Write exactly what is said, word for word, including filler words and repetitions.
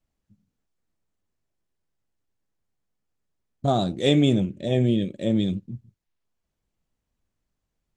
Ha, eminim, eminim, eminim.